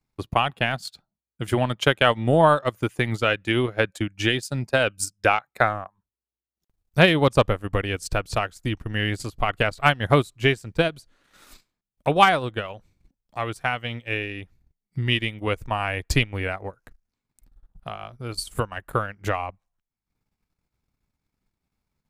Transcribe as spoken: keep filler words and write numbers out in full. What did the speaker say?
this podcast. If you want to check out more of the things I do, head to jason tebbs dot com. Hey, what's up, everybody? It's Tebbs Talks, the premier useless podcast. I'm your host, Jason Tebbs. A while ago, I was having a meeting with my team lead at work. Uh, this is for my current job.